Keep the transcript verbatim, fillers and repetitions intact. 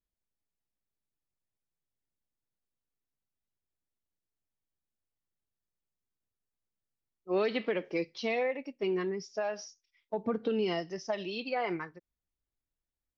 Oye, pero qué chévere que tengan estas oportunidades de salir y además de